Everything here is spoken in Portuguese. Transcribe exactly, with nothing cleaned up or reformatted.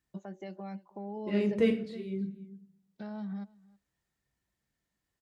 fazer alguma Eu coisa. entendi. Aham.